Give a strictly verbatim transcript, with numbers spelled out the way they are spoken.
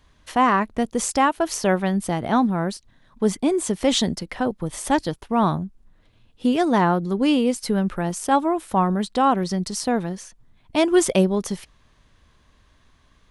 fact that the staff of servants at Elmhurst was insufficient to cope with such a throng, he allowed Louise to impress several farmers' daughters into service and was able to